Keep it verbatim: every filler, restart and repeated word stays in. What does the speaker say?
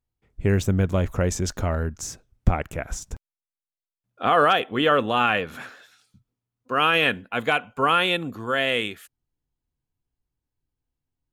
Here's the Midlife Crisis Cards podcast. All right, we are live. Brian, I've got Brian Gray.